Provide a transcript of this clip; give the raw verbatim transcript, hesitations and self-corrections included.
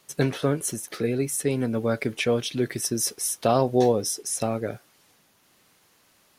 Its influence is clearly seen in the work of George Lucas's "Star Wars" saga.